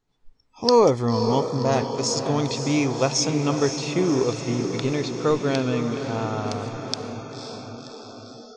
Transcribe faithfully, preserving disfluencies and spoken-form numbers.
Hello everyone, welcome back. This is going to be lesson number two of the Beginner's Programming uh,